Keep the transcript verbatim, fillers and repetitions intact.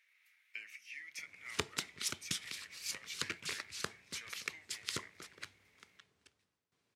If you to know and continue such things, just Google them.